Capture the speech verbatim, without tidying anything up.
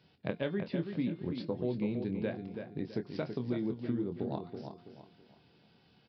At every two feet which the hole gained in depth, they successively withdrew the blocks.